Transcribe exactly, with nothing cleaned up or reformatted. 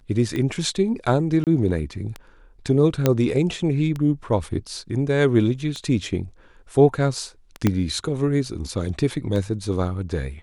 It is interesting and illuminating to note how the ancient Hebrew prophets, in their religious teaching, forecast the discoveries and scientific methods of our day.